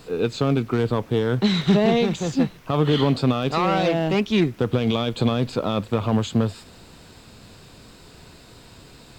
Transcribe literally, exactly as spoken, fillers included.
It sounded great up here. Thanks. Have a good one tonight. All right, yeah. Thank you. They're playing live tonight at the Hammersmith